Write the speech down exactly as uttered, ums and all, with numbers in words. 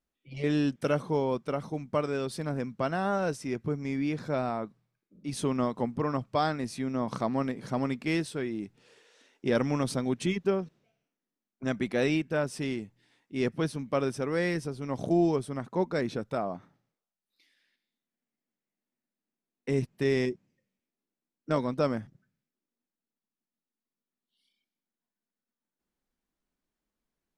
Y él trajo, trajo un par de docenas de empanadas y después mi vieja hizo uno, compró unos panes y unos jamón, jamón y queso y, y armó unos sanguchitos, una picadita, sí. Y después un par de cervezas, unos jugos, unas cocas y ya estaba. Este, no, contame.